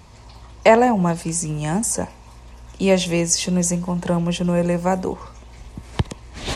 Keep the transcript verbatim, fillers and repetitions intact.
Ela é uma vizinhança e às vezes nos encontramos no elevador.